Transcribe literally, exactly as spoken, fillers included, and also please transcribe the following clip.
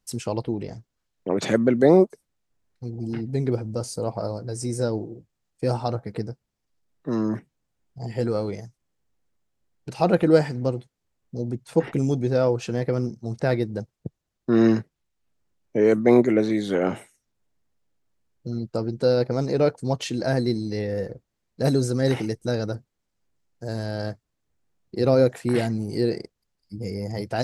بس مش على طول يعني. بتحب البنج؟ البنج بحبها الصراحة، لذيذة وفيها حركة كده، مم. يعني حلو قوي يعني. بتحرك الواحد برضه، وبتفك المود بتاعه عشان هي كمان ممتعة جدا. مم. هي البنج لذيذة يعني. مم، طب انت كمان ايه رأيك في ماتش الاهلي اللي الاهلي والزمالك اللي اتلغى ده؟ آه، ايه رأيك فيه يعني؟ إيه... يعني هيتعاد